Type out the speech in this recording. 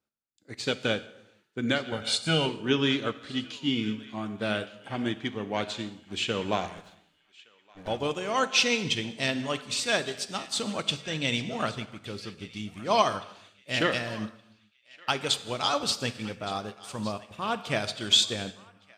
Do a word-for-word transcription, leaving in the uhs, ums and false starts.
except that the networks still really are pretty keen on that, how many people are watching the show live. Although they are changing, and like you said, it's not so much a thing anymore, I think, because of the D V R. And, sure. and I guess what I was thinking about it from a podcaster's stand,